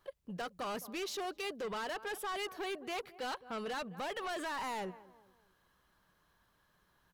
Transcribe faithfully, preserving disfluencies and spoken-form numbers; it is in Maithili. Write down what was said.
द कॉस्बी शो के दोबारा प्रसारित होइत देख कऽ हमरा बड़ मजा आयल।